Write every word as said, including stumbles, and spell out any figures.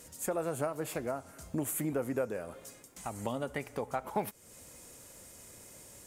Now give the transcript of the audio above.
se ela já já vai chegar no fim da vida dela. A banda tem que tocar com